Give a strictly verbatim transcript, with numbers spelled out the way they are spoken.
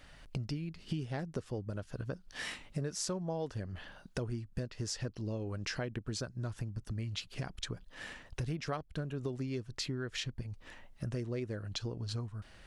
Indeed, he had the full benefit of it, and it so mauled him, though he bent his head low and tried to present nothing but the mangy cap to it, that he dropped under the lee of a tier of shipping, and they lay there until it was over.